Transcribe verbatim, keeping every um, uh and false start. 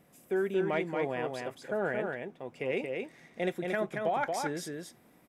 thirty microamps of current, okay? And if we count the boxes,